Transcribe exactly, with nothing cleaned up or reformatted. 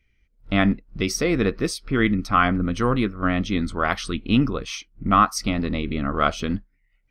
And they say that at this period in time, the majority of the Varangians were actually English, not Scandinavian or Russian.